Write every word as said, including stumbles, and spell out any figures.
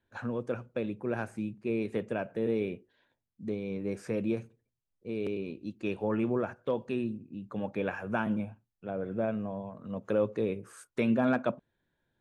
otras películas así que se trate de, de, de series eh, y que Hollywood las toque y, y como que las dañe. La verdad, no, no creo que tengan la capacidad